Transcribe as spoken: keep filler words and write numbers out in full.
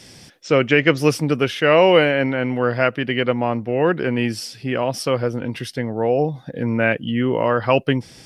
So Jacob's listened to the show, and, and we're happy to get him on board. And he's he also has an interesting role in that you are helping